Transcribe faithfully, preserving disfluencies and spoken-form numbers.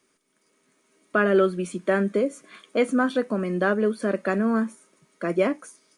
Para los visitantes, es más recomendable usar canoas, kayaks